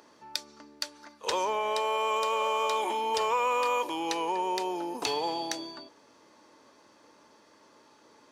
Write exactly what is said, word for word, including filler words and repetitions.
Oh, oh, oh, oh.